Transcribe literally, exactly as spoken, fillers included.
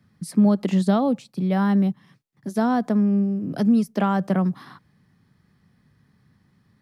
смотришь за учителями, за там, администратором.